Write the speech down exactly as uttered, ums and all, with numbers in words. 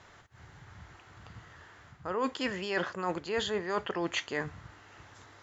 руки вверх но где живет ручки